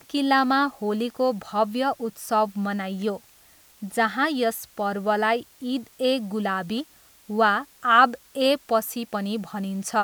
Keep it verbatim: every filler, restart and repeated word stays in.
किल्लामा होलीको भव्य उत्सव मनाइयो, जहाँ यस पर्वलाई इद ए गुलाबी वा आब ए पसी पनि भनिन्छ।